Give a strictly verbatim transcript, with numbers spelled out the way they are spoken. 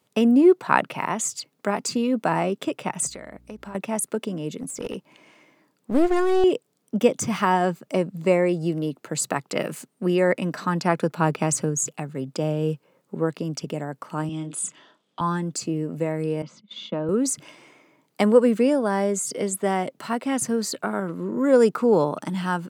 a new podcast brought to you by Kitcaster, a podcast booking agency. We really get to have a very unique perspective. We are in contact with podcast hosts every day, working to get our clients onto various shows. And what we realized is that podcast hosts are really cool and have